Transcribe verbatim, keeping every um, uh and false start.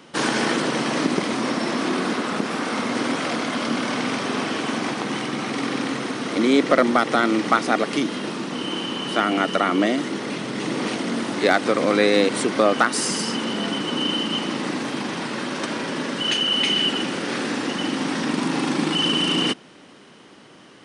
Ini perempatan Pasar Legi, sangat ramai, diatur oleh supel tas.